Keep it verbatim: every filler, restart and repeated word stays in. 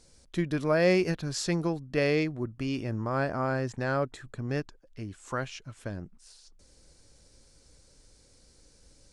To delay it a single day would be, in my eyes, now to commit a fresh offense.